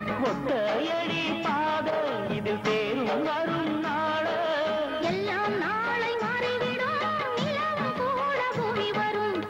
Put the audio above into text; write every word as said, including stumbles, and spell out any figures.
ஒத்தையடி பாதை இதில் தேரும் வரும் நாள எல்லாம் நாளை மாறிவிடும் நிலவும் கூட பூமி வரும்